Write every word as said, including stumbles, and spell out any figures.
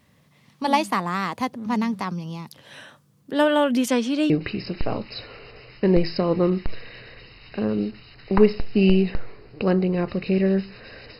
มันไร้สาระถ้ามานั่งจำอย่างเงี้ยเราเราดีใจที่ได้ piece of felt and they saw them um, with the blending applicator